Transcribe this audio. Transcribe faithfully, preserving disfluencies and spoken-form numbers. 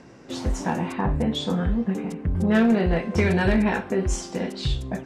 That's about a half inch long. Okay, now I'm going to do another half inch stitch